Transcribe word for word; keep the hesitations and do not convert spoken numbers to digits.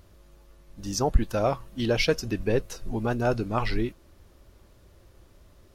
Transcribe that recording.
Dix ans plus tard, il achète des bêtes au manat de Margé.